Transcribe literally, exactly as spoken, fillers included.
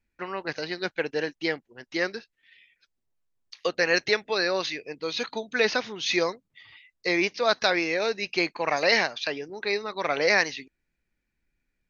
uno lo que está haciendo es perder el tiempo, ¿me entiendes? O tener tiempo de ocio. Entonces cumple esa función. He visto hasta videos de que corraleja, o sea, yo nunca he ido a una corraleja, ni siquiera